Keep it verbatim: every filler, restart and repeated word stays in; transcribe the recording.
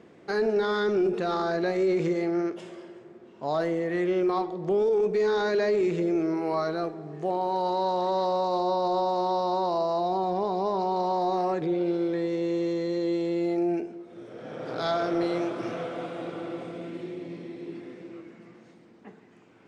أنعمت عليهم غير المغضوب عليهم ولا الضالين آمين.